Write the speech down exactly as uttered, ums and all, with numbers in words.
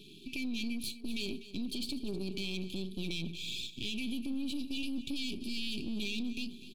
Manage করে আমি চেষ্টা করবো এটা আর কি করে। আর যদি তুমি সকালে উঠে যে ব্যায়ামটা